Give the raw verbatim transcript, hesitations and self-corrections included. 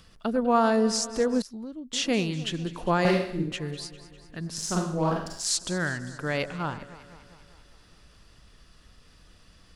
Otherwise, there was little change in the quiet features and somewhat stern gray eye.